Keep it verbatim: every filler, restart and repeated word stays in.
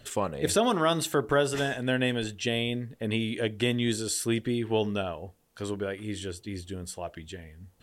funny. If someone runs for president and their name is Jane and he again uses Sleepy, we'll know because we'll be like, he's just he's doing Sloppy Jane.